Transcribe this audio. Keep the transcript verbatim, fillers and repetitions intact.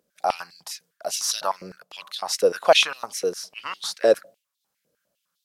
and as I said on a podcast, uh, the question and answers, mm-hmm. uh,